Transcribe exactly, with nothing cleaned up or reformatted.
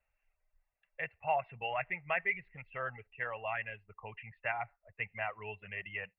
It's possible. I think my biggest concern with Carolina is the coaching staff. I think Matt Rule's an idiot.